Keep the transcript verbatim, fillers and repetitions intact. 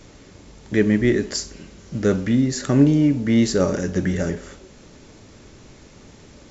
okay maybe it's the bees how many bees are at the beehive